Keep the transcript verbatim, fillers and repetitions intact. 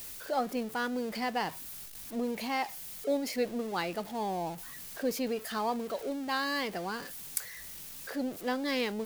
คือเอาจริงป้ามึงแค่แบบมึงแค่อุ้มชีวิตมึงไว้ก็พอคือชีวิตเขาอะมึงก็อุ้มได้แต่ว่าคือแล้วไงอะมึง